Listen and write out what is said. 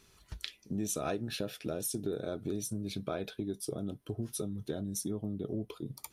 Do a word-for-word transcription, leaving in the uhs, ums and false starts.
In dieser Eigenschaft leistete er wesentliche Beiträge zu einer behutsamen Modernisierung der Opry.